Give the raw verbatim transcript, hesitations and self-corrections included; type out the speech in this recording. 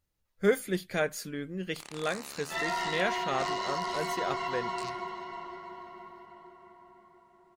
Höflichkeitslügen richten langfristig mehr Schaden an, als sie abwenden.